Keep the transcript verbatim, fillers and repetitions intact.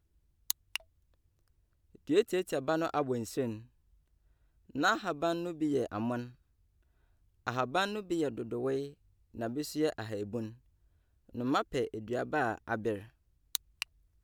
Dua tiatia no abɔnten. N'ahaban no bi yɛ amon. Ahaban no bi yɛ dodoe, na bi nso yɛ ahabun. Nnomaa pɛ aduaba a aber.